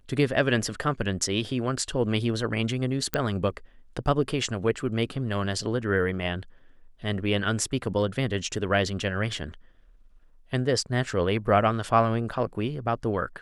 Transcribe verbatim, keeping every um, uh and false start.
To give evidence of competency, he once told me he was arranging a new spelling book, the publication of which would make him known as a literary man, and be an unspeakable advantage to the rising generation. And this, naturally, brought on the following colloquy about the work.